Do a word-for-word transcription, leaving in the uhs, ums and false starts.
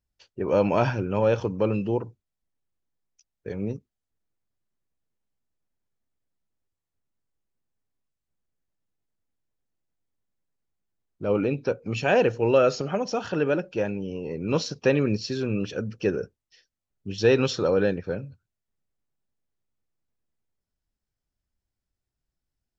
يبقى مؤهل ان هو ياخد بالون دور. فاهمني؟ لو الانتر مش عارف والله، اصل محمد صلاح خلي بالك يعني النص التاني من السيزون مش قد كده، مش زي النص الاولاني، فاهم؟